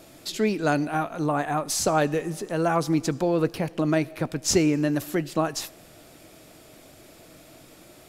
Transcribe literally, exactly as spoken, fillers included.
street light outside that allows me to boil the kettle and make a cup of tea, and then the fridge lights.